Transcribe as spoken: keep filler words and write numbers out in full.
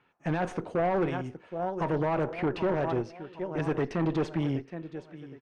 And that's the quality, that's the quality of a lot of pure tail hedges, is that they tend to just be